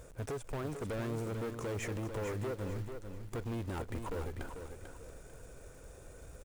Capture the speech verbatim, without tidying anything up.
At this point, the bearings of the Burt Glacier Depot are given, but need not be quoted.